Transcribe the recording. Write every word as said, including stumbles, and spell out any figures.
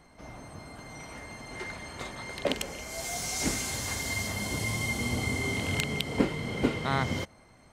อ่ะ